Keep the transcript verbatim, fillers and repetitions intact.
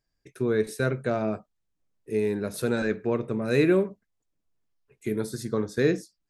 Estuve cerca en la zona de Puerto Madero, que no sé si conoces.